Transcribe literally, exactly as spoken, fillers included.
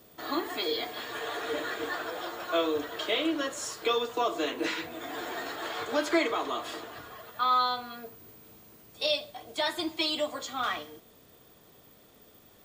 Comfy. Okay, let's go with love then. What's great about love? Um, it doesn't fade over time.